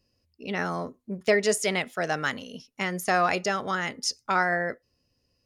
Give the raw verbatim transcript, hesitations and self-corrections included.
you know, they're just in it for the money. And so I don't want our